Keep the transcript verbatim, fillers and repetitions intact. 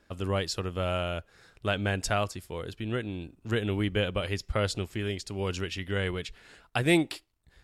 have the right sort of uh, like mentality for it. It's been written written a wee bit about his personal feelings towards Richie Gray, which I think